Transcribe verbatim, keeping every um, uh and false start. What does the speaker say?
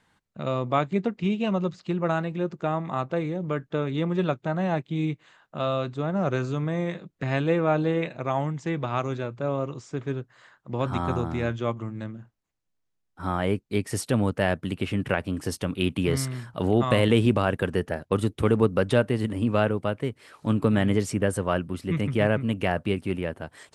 अ, बाकी तो ठीक है, मतलब स्किल बढ़ाने के लिए तो काम आता ही है, बट ये मुझे लगता है ना यार कि अ, जो है ना रेज्यूमे पहले वाले राउंड से ही बाहर हो जाता है, और उससे फिर बहुत दिक्कत होती है यार हाँ जॉब ढूंढने में। हाँ, एक एक सिस्टम होता है, application tracking system, A T S. हम्म। वो हाँ। पहले ही बाहर कर देता है, और जो थोड़े बहुत बच जाते हैं जो नहीं बाहर हो पाते, उनको मैनेजर सीधा सवाल पूछ लेते हैं कि यार आपने गैप ईयर क्यों लिया था।